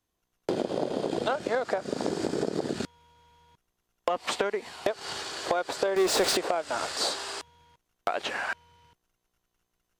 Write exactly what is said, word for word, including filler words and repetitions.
No, you're okay. Flaps thirty? Yep. Flaps thirty, sixty-five knots. Roger.